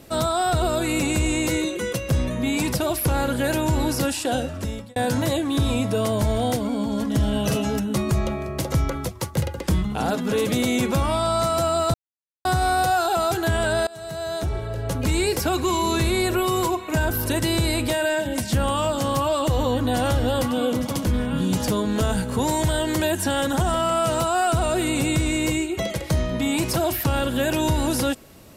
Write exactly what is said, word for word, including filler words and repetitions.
بی تو فرق روز و شب دیگر نمیدانم. ابر بیبانم بی تو گویی روح رفته دیگر از جانم. بی تو محکومم به تنهایی، بی تو فرق روز و